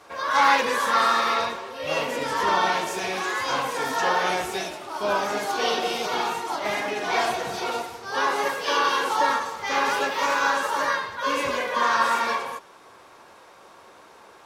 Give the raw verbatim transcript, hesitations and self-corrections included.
I decide, Moses choices, Moses choices, for a speedy horse, every vessel, faster, faster, faster, faster, he replied.